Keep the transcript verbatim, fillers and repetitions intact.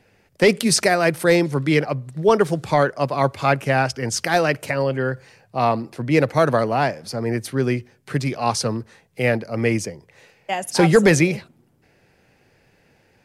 Thank you, Skylight Frame, for being a wonderful part of our podcast, and Skylight Calendar um, for being a part of our lives. I mean, it's really pretty awesome and amazing. Yes, so absolutely. You're busy.